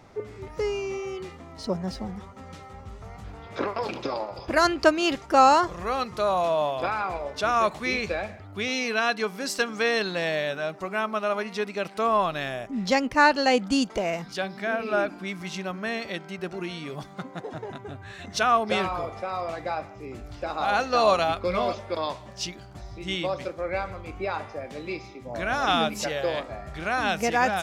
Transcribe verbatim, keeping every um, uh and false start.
Suona, suona. Pronto? Pronto Mirko? Pronto! Ciao! Ciao, qui, qui Radio Westenwelle, dal programma della valigia di cartone. Giancarla e Dite. Giancarla sì. Qui vicino a me e Dite pure io. Ciao Mirko! Ciao, ciao ragazzi! Ciao! Allora, ciao, vi conosco. No, ci... Il vostro programma mi piace, è bellissimo. Grazie, grazie, grazie